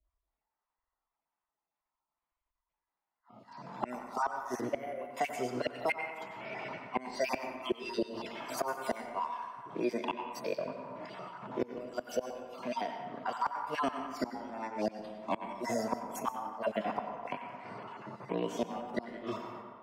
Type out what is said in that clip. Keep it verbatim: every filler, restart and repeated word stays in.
Texas Midwest and second T V software using Xsteel. This is a lot of young software and this is a small little bit.